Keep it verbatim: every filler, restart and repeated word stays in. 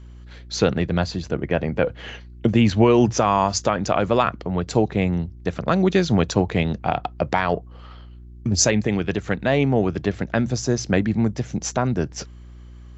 certainly the message that we're getting, that these worlds are starting to overlap, and we're talking different languages, and we're talking uh, about the same thing with a different name or with a different emphasis, maybe even with different standards.